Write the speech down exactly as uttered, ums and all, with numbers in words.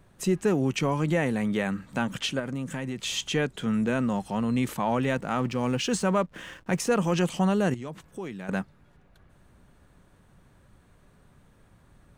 Teta o'chog'iga aylangan. Tanqidchilarning qayd etishicha, tunda noqonuniy faoliyat avj olishi sabab aksar hojatxonalar yopib qo'yiladi.